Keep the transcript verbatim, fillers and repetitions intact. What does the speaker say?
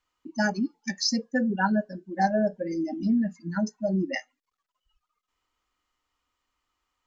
Solitari, excepte durant la temporada d'aparellament a finals de l'hivern.